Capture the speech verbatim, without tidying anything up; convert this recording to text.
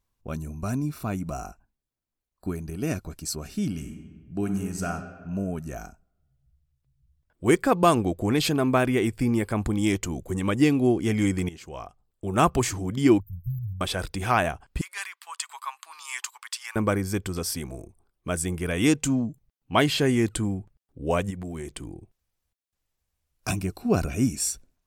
wa Nyumbani Fiber. Kuendelea kwa Kiswahili, bonyeza moja. Weka bango kuonesha nambari ya idhini ya kampuni yetu kwenye majengo yaliyoidhinishwa. Unaposhuhudia masharti haya, piga ripoti kwa kampuni yetu kupitia nambari zetu za simu. Mazingira yetu, maisha yetu, wajibu wetu. Angekuwa rais,